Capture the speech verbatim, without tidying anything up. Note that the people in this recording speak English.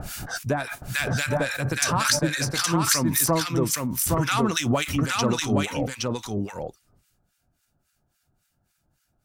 that that that, that, that the toxin that, is the coming toxin from is coming from, from predominantly white evangelical white evangelical world.